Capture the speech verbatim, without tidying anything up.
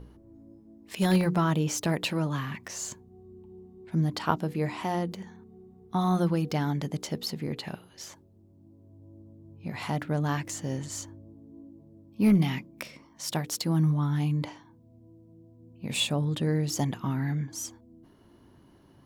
Feel your body start to relax from the top of your head all the way down to the tips of your toes. Your head relaxes. Your neck starts to unwind. Your shoulders and arms.